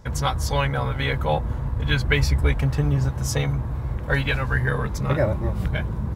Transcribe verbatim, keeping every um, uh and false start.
It's not slowing down the vehicle. It just basically continues at the same. Or you get over here where it's not. I got it. Yeah. Okay.